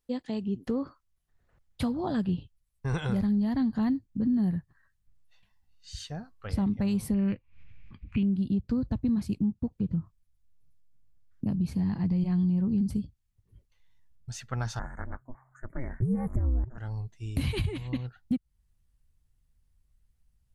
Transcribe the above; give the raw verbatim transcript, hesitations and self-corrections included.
ya kayak gitu. Cowok lagi, jarang-jarang kan, bener. Siapa ya Sampai yang setinggi itu tapi masih empuk gitu. Nggak bisa ada yang niruin sih. masih penasaran aku? Siapa ya? Iya coba. Orang timur.